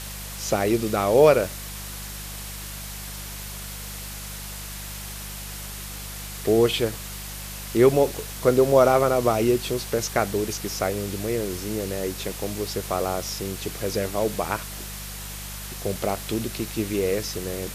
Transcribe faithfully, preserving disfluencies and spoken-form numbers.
saído da hora, poxa, eu, quando eu morava na Bahia tinha uns pescadores que saíam de manhãzinha, né? Aí tinha como você falar assim, tipo, reservar o barco e comprar tudo que, que viesse, né?